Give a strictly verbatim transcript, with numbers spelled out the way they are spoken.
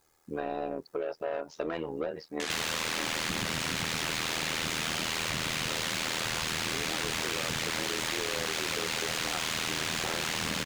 मैं थोड़ा सा समय लूँगा इसमें।